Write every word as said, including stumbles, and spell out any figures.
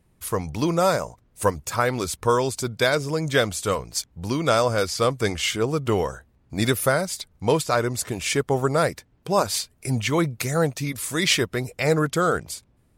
From Blue Nile. From timeless pearls to dazzling gemstones, Blue Nile has something she'll adore. Need it fast? Most items can ship overnight. Plus, enjoy guaranteed free shipping and returns.